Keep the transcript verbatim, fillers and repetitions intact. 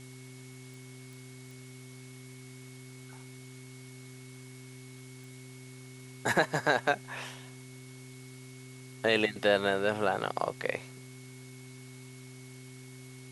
El internet de plano, ok.